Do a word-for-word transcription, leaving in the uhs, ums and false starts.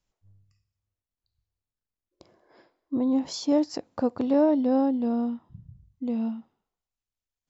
у меня в сердце как ля ля ля ля